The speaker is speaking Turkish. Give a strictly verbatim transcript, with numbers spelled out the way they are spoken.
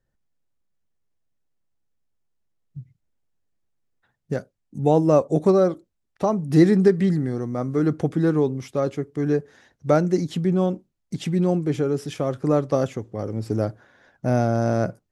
Ya valla o kadar tam derinde bilmiyorum ben. Böyle popüler olmuş daha çok böyle. Ben de iki bin on iki bin on beş arası şarkılar daha çok var mesela.